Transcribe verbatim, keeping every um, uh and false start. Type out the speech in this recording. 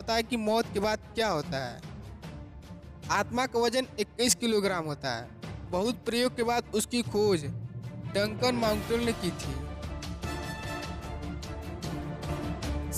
पता है कि मौत के बाद क्या होता है? आत्मा का वजन इक्कीस किलोग्राम होता है। बहुत प्रयोग के बाद उसकी खोज डंकन मार्टेल ने की थी।